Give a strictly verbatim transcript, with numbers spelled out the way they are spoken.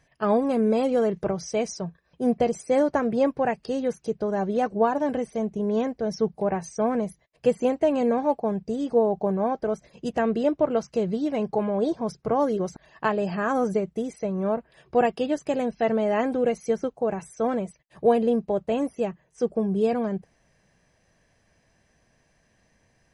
aún en medio del proceso. Intercedo también por aquellos que todavía guardan resentimiento en sus corazones, que sienten enojo contigo o con otros, y también por los que viven como hijos pródigos, alejados de ti, Señor, por aquellos que la enfermedad endureció sus corazones o en la impotencia sucumbieron ante